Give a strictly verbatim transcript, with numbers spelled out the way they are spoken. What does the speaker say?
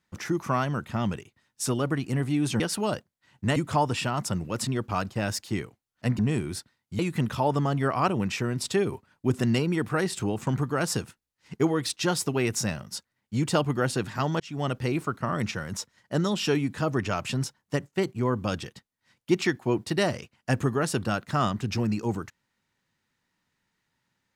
True crime or comedy, celebrity interviews, or guess what? Now you call the shots on what's in your podcast queue. And news, you can call them on your auto insurance too with the Name Your Price tool from Progressive. It works just the way it sounds. You tell Progressive how much you want to pay for car insurance, and they'll show you coverage options that fit your budget. Get your quote today at progressive dot com to join the over